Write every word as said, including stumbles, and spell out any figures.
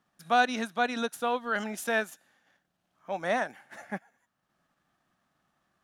His buddy, his buddy looks over him and he says, oh man,